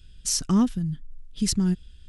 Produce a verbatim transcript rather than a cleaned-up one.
Often, he smiled.